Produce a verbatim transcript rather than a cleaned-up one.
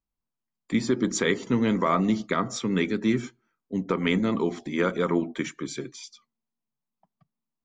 Diese Bezeichnungen waren nicht ganz so negativ, unter Männern oft eher erotisch besetzt.